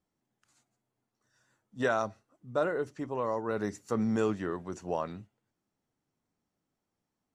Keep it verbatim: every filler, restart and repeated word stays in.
Yeah, better if people are already familiar with one.